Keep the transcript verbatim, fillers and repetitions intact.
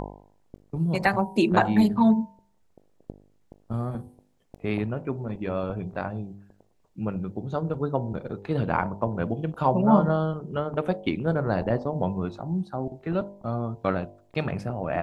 Đúng người ta rồi. có bị Tại bận hay vì không? ờ, thì nói chung là giờ hiện tại mình cũng sống trong cái công nghệ, cái thời đại mà công nghệ bốn chấm không Đúng nó rồi. nó nó nó phát triển á, nên là đa số mọi người sống sau cái lớp ờ, gọi là cái mạng xã hội